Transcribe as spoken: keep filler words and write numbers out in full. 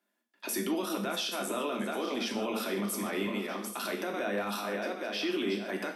הסידור החדש עזר לה מאוד לשמור על חיים עצמאיים, אך הייתה בעיה אחת, שירלי הייתה